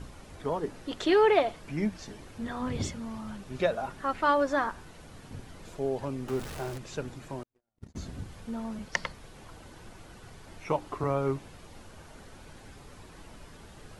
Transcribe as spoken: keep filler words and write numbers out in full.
Got it. You killed it. Beauty. Nice one. You get that? How far was that? four hundred seventy-five. Nice. Shot crow.